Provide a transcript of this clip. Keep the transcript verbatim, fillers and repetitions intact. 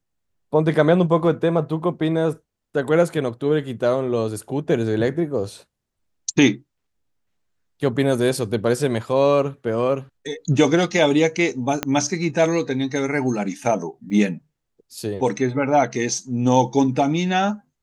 Ponte cambiando un poco de tema, ¿tú qué opinas? ¿Te acuerdas que en octubre quitaron los scooters eléctricos? Sí, ¿Qué opinas de eso? ¿Te parece mejor, peor? eh, yo creo que habría que, va- más que quitarlo, lo tenían que haber regularizado bien, Sí, porque es verdad que es, no contamina,